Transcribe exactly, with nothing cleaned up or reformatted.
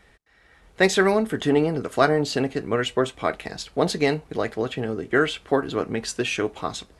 Thanks everyone for tuning in to the Flatiron Syndicate Motorsports Podcast. Once again, we'd like to let you know that your support is what makes this show possible.